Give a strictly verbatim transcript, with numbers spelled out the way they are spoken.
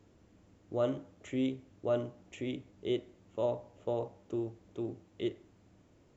one three one three eight four four two two eight